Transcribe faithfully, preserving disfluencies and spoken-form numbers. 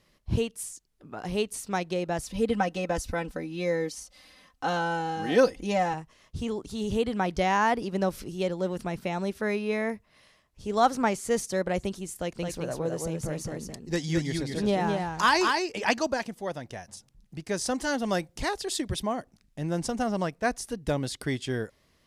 hates hates my gay best hated my gay best friend for years. Uh, really? Yeah. He he hated my dad, even though f- he had to live with my family for a year. He loves my sister, but I think he's like thinks like, we're, we're, we're the same, same person. person. That you, you, your sister. Yeah. yeah. I, I I go back and forth on cats because sometimes I'm like, cats are super smart, and then sometimes I'm like, that's the dumbest creature